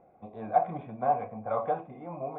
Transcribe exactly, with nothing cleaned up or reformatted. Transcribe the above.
الاكل مش في دماغك، انت لو اكلت ايه المهم